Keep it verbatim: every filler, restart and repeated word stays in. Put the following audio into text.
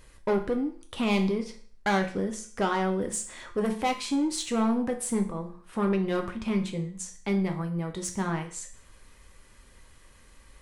Open, candid, artless, guileless, with affection strong but simple, forming no pretensions and knowing no disguise.